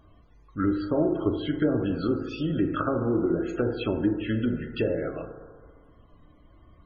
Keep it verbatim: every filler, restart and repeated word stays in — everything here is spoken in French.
Le centre supervise aussi les travaux de la station d'études du Caire.